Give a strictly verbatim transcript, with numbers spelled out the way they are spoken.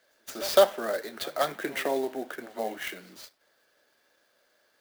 the sufferer into uncontrollable convulsions.